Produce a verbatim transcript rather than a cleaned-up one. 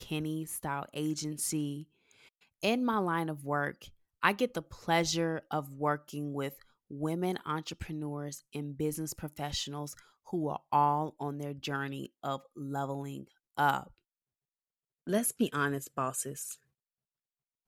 Kenny Style Agency. In my line of work, I get the pleasure of working with women entrepreneurs and business professionals who are all on their journey of leveling up. Let's be honest, bosses.